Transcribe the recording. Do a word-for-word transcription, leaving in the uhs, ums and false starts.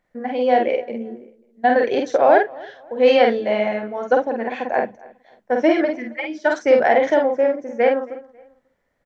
ان هي ال... ال... ان انا الاتش ار وهي الموظفه اللي راح تقدم. ففهمت ازاي الشخص يبقى رخم، وفهمت ازاي المفروض